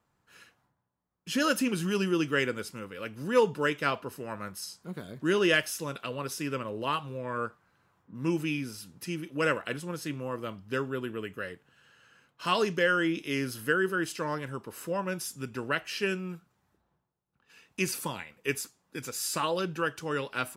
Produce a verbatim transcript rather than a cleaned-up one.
Shaila Team was really, really great in this movie. Like, real breakout performance. Okay. Really excellent. I want to see them in a lot more movies, T V, whatever. I just want to see more of them. They're really, really great. Halle Berry is very, very strong in her performance. The direction is fine. It's it's a solid directorial effort.